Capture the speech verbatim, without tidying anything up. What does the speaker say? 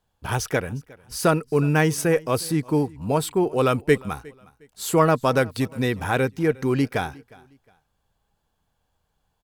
भास्करन सन् उन्नाइस सय अस्सीको मस्को ओलम्पिकमा स्वर्ण पदक जित्ने भारतीय टोलीका